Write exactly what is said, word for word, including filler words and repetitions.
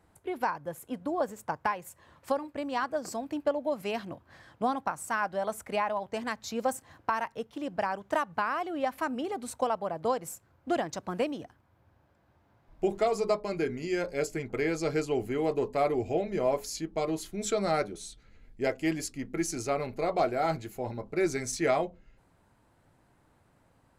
privadas e duas estatais foram premiadas ontem pelo governo. No ano passado, elas criaram alternativas para equilibrar o trabalho e a família dos colaboradores durante a pandemia. Por causa da pandemia, esta empresa resolveu adotar o home office para os funcionários. E aqueles que precisaram trabalhar de forma presencial